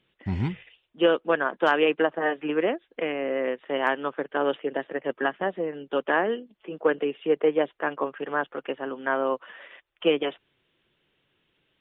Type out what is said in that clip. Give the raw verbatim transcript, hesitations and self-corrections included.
Uh-huh. Yo, bueno, todavía hay plazas libres, eh, se han ofertado doscientas trece plazas en total, cincuenta y siete ya están confirmadas porque es alumnado que ya